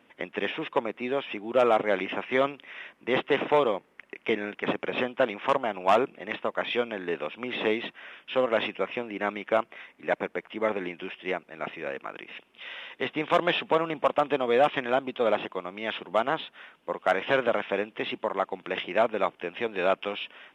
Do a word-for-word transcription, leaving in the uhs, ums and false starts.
Entre sus cometidos figura la realización de este foro que en el que se presenta el informe anual, en esta ocasión el de dos mil seis, sobre la situación dinámica y las perspectivas de la industria en la ciudad de Madrid. Este informe supone una importante novedad en el ámbito de las economías urbanas, por carecer de referentes y por la complejidad de la obtención de datos